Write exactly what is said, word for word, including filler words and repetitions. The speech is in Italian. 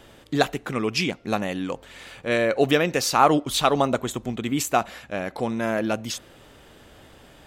la tecnologia, l'anello. Eh, ovviamente Saru, Saruman da questo punto di vista, eh, con la distruzione